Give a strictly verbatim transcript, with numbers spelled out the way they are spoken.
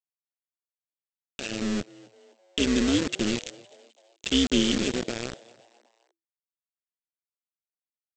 Um, in the nineties, T V was about